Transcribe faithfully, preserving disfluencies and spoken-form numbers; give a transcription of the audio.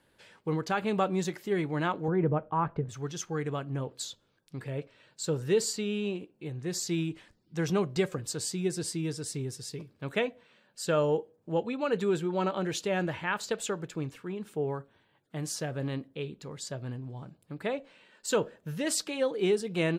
When we're talking about music theory, we're not worried about octaves. We're just worried about notes, okay? So this C and this C, there's no difference. A C is a C is a C is a C, okay? So what we want to do is we want to understand the half steps are between three and four and seven and eight or seven and one, okay? So this scale is, again,